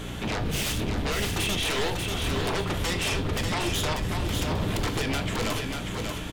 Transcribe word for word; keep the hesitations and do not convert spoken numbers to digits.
We're only fishing shore, hook a fish, it bounces off, and that's enough.